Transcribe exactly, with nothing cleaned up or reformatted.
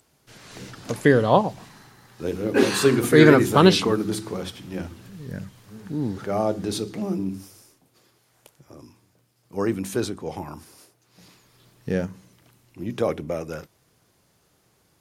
No fear at all. They don't seem to fear even anything, according to this question. Yeah, yeah. Ooh. God, discipline, um, or even physical harm. Yeah. You talked about that